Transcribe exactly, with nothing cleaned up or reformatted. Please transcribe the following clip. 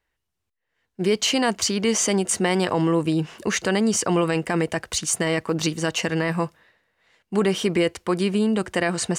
Většina třídy se nicméně omluví. Už to není s omluvenkami tak přísné jako dřív za Černého. Bude chybět podivín, do kterého jsme